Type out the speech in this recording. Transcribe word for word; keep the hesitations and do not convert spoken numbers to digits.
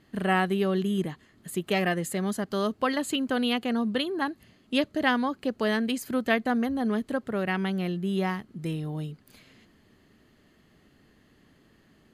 Radio Lira. Así que agradecemos a todos por la sintonía que nos brindan y esperamos que puedan disfrutar también de nuestro programa en el día de hoy.